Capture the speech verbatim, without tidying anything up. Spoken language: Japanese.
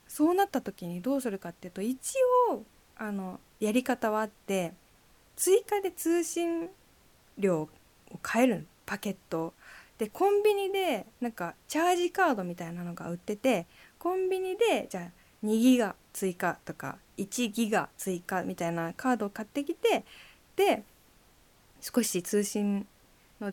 そうなった時にどうするかっていうと、一応あのやり方はあって、追加で通信料を変えるパケットで、コンビニでなんかチャージカードみたいなのが売ってて、コンビニでじゃあにギガ追加とかいちギガ追加みたいなカードを買ってきて、で少し通信の